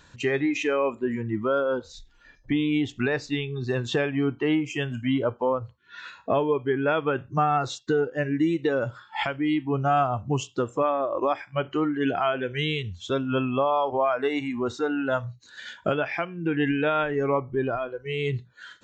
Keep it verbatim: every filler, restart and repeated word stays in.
cherisher of the universe, peace, blessings, and salutations be upon our beloved Master and Leader, Habibuna Mustafa Rahmatul lil Alameen Sallallahu Alaihi Wasallam. Alhamdulillahi Rabbil Alameen.